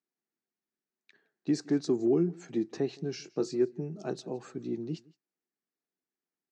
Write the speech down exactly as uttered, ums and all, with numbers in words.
Dies gilt sowohl für die technisch basierten als auch für die nicht